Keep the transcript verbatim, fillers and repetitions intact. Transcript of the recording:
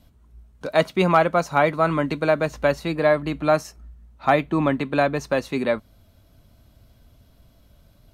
तो H P हमारे पास height one multiply by specific gravity plus height to multiply by specific gravity.